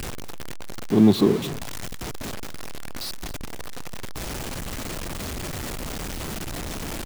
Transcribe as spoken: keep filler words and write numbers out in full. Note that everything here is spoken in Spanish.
Vamos a ver.